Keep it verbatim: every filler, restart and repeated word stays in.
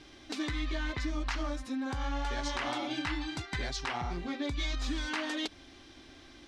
Then you got your choice tonight. That's right. That's right. And when they get you ready.